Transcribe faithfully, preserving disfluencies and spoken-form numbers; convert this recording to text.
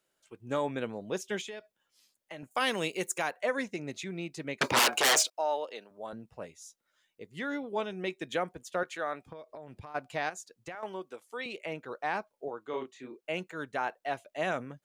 with no minimum listenership. And finally, it's got everything that you need to make a podcast all in one place. If you want to make the jump and start your own, own podcast, download the free Anchor app or go to anchor dot f m